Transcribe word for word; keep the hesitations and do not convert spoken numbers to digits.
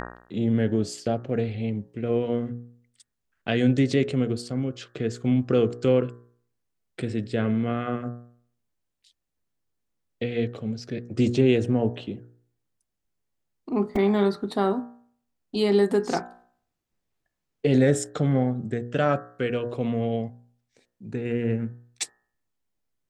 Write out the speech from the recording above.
Y me gusta, por ejemplo, hay un D J que me gusta mucho, que es como un productor, que se llama, eh, ¿cómo es que? D J Smokey. Ok, no lo he escuchado. Y él es de trap. Él es como de trap, pero como de,